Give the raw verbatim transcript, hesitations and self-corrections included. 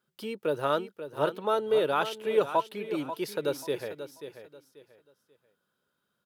की प्रधान वर्तमान में राष्ट्रीय हॉकी टीम की सदस्य है।